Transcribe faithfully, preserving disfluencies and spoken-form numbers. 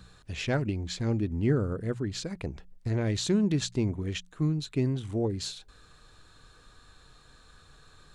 The shouting sounded nearer every second, and I soon distinguished Coonskin's voice.